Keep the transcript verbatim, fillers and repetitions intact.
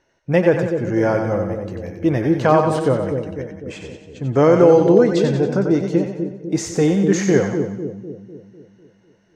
negatif bir rüya görmek gibi, bir nevi kabus görmek gibi bir şey. Şimdi böyle olduğu için de tabii ki isteğin düşüyor.